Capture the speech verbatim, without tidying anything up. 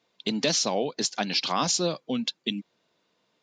In Dessau ist eine Straße und in